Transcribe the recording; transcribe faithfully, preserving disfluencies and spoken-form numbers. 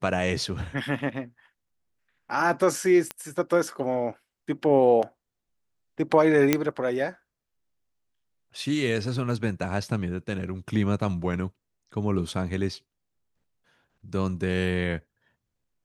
para eso. Ah, entonces sí, sí está todo eso como tipo, tipo aire libre por allá. Sí, esas son las ventajas también de tener un clima tan bueno como Los Ángeles, donde